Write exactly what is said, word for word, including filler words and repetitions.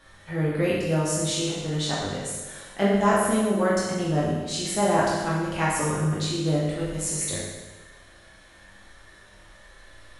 heard a great deal since she had been a shepherdess, and without saying a word to anybody, she set out to find the castle in which he lived with his sister.